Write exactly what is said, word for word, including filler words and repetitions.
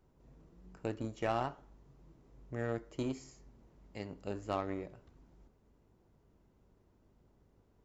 Khadijah, Myrtis and Azaria.